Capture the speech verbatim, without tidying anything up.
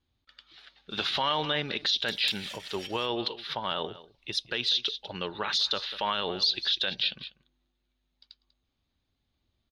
The filename extension of the world file is based on the raster files extension.